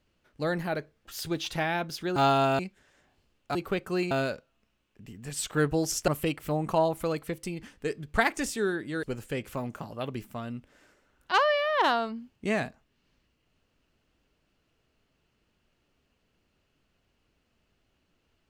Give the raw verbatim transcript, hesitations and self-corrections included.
learn how to switch tabs really, uh, really quickly. Uh, the, the scribble stuff, a fake phone call for like fifteen. The, practice your your with a fake phone call. That'll be fun. Oh yeah. Yeah.